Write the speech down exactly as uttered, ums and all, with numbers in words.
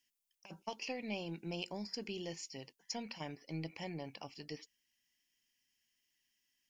A bottler name may also be listed, sometimes independent of the distillery.